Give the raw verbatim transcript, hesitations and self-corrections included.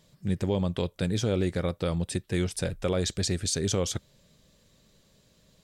niitä voimantuotteen isoja liikeratoja, mutta sitten just se, että lajispesifissä isossa